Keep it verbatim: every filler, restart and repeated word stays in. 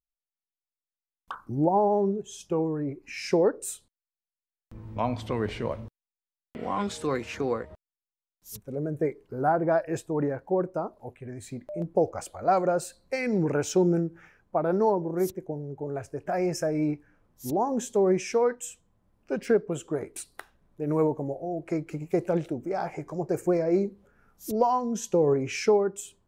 Long story short. Long story short. Long story short. Literalmente, larga historia corta, o quiere decir en pocas palabras, en un resumen, para no aburrirte con, con los detalles ahí. Long story short, the trip was great. De nuevo, como, oh, ¿qué, qué, qué tal tu viaje? ¿Cómo te fue ahí? Long story short,